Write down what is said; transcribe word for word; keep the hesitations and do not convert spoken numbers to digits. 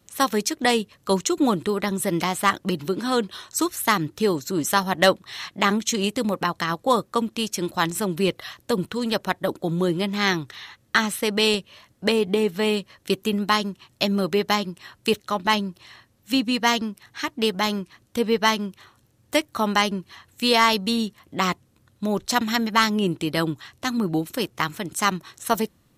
So với trước đây, cấu trúc nguồn thu đang dần đa dạng bền vững hơn, giúp giảm thiểu rủi ro hoạt động. Đáng chú ý từ một báo cáo của công ty chứng khoán Rồng Việt, tổng thu nhập hoạt động của mười ngân hàng a xê bê, bê đê vê, Vietinbank, em bê Bank, Vietcombank, vê bê Bank, hát đê Bank, tê bê Bank, Techcombank, vê i bê đạt một trăm hai mươi ba nghìn tỷ đồng, tăng mười bốn phẩy tám phần trăm so với